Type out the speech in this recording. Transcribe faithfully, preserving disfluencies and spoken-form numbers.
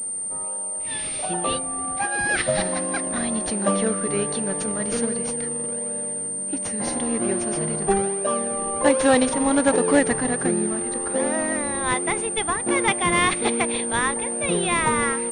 毎日が恐怖で息が詰まりそうでした。いつ後ろ指を刺されるか、あいつは偽物だと声高らかに言われるか。うーん、私ってバカだからわかんないや。